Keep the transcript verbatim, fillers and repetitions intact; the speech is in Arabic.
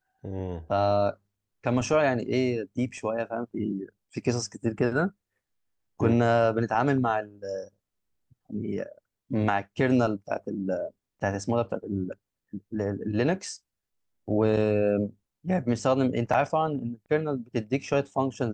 امم. فكان مشروع يعني ايه ديب شويه، فاهم، في في قصص كتير كده. امم. كنا بنتعامل مع ال يعني مع الكيرنل بتاعت ال بتاعت اسمه ده بتاعت ال- ال- اللينكس. و يعني بنستخدم، انت عارف طبعا ان الكيرنل بتديك شويه فانكشنز